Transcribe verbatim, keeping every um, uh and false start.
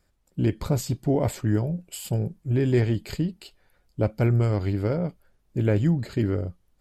Les principaux affluents sont l'Ellery Creek, la Palmer River et la Hugh River.